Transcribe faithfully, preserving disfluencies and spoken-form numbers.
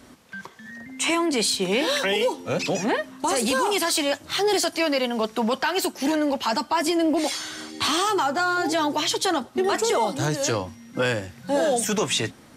최영재 씨. 네? 어? 자, 이분이 사실 하늘에서 뛰어내리는 것도 뭐 땅에서 구르는 거, 바다 빠지는 거 뭐 다 마다하지 않고 하셨잖아. 맞죠? 다 했죠. 네. 네. 수도 없이.